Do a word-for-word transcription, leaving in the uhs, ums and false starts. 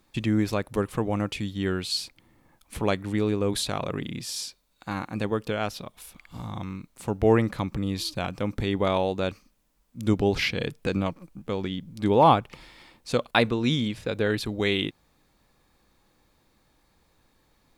to do is like work for one or two years for like really low salaries, uh, and they work their ass off um, for boring companies that don't pay well, that do bullshit, that not really do a lot. So I believe that there is a way